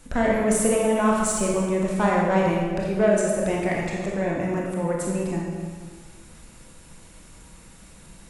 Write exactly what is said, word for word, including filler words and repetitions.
Partner was sitting at an office table near the fire writing, but he rose as the banker entered the room and went forward to meet him.